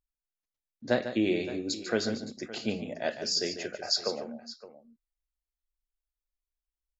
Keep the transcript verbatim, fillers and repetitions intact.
That year he was present with the king at the siege of Ascalon.